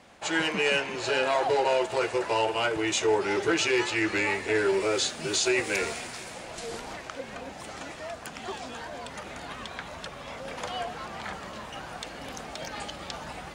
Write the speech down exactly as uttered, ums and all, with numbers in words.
Indians and our Bulldogs play football tonight. We sure do. Appreciate you being here with us this evening.